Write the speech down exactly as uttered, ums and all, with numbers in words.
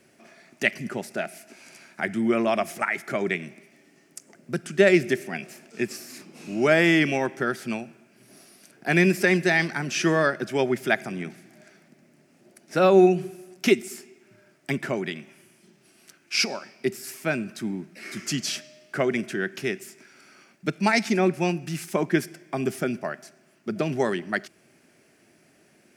technical stuff. I do a lot of live coding. But today is different. It's way more personal. And in the same time, I'm sure it will reflect on you. So, kids and coding. Sure, it's fun to, to teach coding to your kids. But my keynote won't be focused on the fun part. But don't worry, my